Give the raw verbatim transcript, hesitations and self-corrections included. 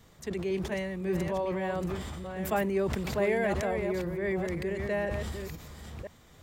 to the game plan and move the ball around and find the open player. I thought we were very, very good at that.